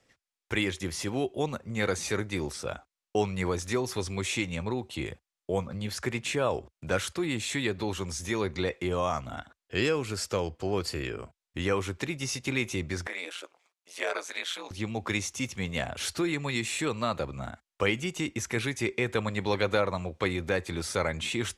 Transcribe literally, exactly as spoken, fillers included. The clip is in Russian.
Прежде всего он не рассердился, он не воздел с возмущением руки, он не вскричал: «Да что еще я должен сделать для Иоанна? Я уже стал плотью, я уже три десятилетия безгрешен. Я разрешил ему крестить меня, что ему еще надобно? Пойдите и скажите этому неблагодарному поедателю саранчи,